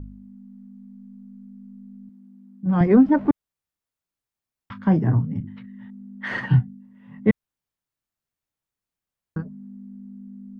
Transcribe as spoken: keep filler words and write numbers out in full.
まあ、よんひゃく高いだろうね。